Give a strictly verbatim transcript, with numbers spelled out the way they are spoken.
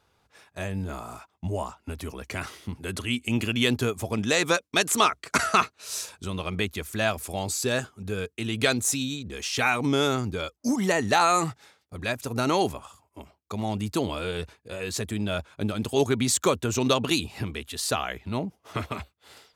En uh, moi natuurlijk, hè. De drie ingrediënten voor een leven met smaak. Zonder een beetje flair français, de elegantie, de charme, de oulala. Wat blijft er dan over? Comment dit-on? Uh, uh, c'est une, een, een droge biscotte zonder brie. Een beetje saai, non?